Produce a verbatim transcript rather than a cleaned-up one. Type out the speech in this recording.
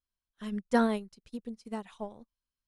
I'm dying to peep into that hole.